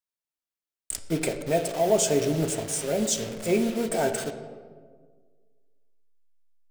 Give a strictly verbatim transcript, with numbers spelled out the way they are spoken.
Ik heb net alle seizoenen van Friends in één ruk uitge...